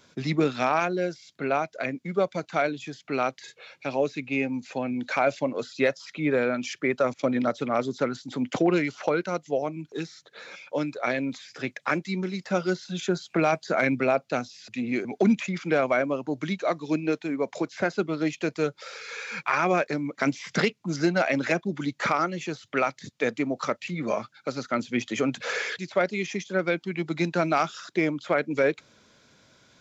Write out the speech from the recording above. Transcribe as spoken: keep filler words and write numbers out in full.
liberales Blatt, ein überparteiliches Blatt, herausgegeben von Karl von Ossietzky, der dann später von den Nationalsozialisten zum Tode gefoltert worden ist. Und ein strikt antimilitaristisches Blatt, ein Blatt, das die Untiefen der Weimarer Republik ergründete, über Prozesse berichtete, aber im ganz strikten Sinne ein republikanisches Blatt der Demokratie war. Das ist ganz wichtig. Und die zweite Geschichte der Weltbühne beginnt dann nach dem Zweiten Weltkrieg.